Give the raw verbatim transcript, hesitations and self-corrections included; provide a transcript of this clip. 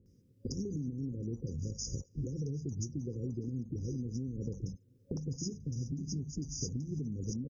तालीम मांगने वाले का वक्त है। याद रहे कि झूठी गवाही देना इंतहाई मजमून आदत है और तस्वीर अहादीस में सिर्फ शदीद मजम्मत